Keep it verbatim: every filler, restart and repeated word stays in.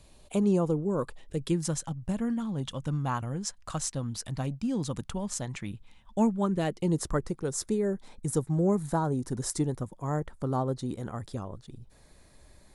any other work that gives us a better knowledge of the manners, customs, and ideals of the twelfth century, or one that, in its particular sphere, is of more value to the student of art, philology, and archaeology.